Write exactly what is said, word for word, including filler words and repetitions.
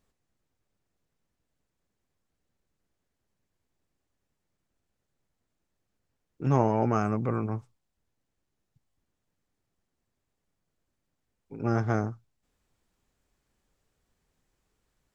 No, mano, pero no. Ajá.